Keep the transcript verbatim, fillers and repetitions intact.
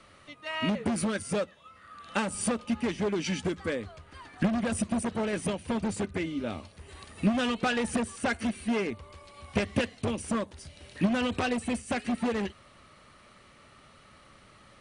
Nous besoin d'autres, à autres qui peut jouer le juge de paix. L'université, c'est pour les enfants de ce pays-là. Nous n'allons pas laisser sacrifier des têtes pensantes. Nous n'allons pas laisser sacrifier les...